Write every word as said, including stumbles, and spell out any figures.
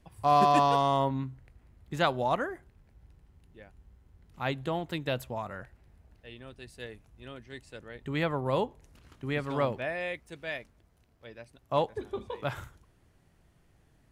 Um, is that water? Yeah. I don't think that's water. Hey, you know what they say? You know what Drake said, right? Do we have a rope? Do we He's have a rope? Bag to bag. Wait, that's not. Oh. That's not